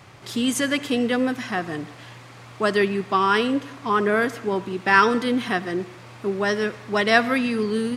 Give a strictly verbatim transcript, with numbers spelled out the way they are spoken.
Keys of the kingdom of heaven. Whether you bind on earth will be bound in heaven, and whether, whatever you loose